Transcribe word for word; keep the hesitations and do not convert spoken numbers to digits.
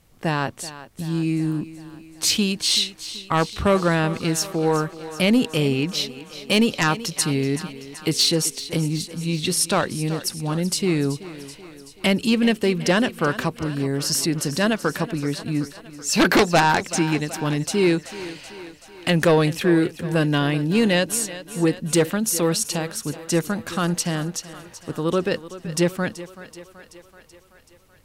that you teach. Our program is for any age, any aptitude. It's just, and you, you just start units one and two. And even if they've done it for a couple of years, the students have done it for a couple of years, you circle back to units one and two and going through the nine units with different source texts, with different content, with a little bit different